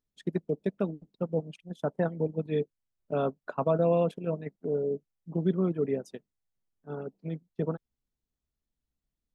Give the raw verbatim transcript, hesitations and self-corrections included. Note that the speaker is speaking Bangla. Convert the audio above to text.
সাংস্কৃতিক প্রত্যেকটা উৎসব বা অনুষ্ঠানের সাথে আমি বলবো যে আহ, খাওয়া দাওয়া আসলে অনেক আহ, গভীরভাবে জড়িয়ে আছে। আহ, তুমি যে কোনো